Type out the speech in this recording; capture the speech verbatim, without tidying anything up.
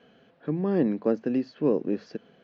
Her mind constantly swirled with